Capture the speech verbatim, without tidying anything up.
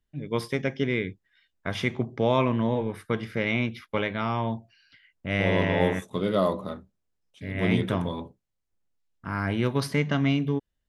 Eu gostei daquele. Achei que o polo novo ficou diferente, ficou legal. Polo novo, É, ficou legal, cara. Achei é, bonito o então. polo. Aí eu gostei também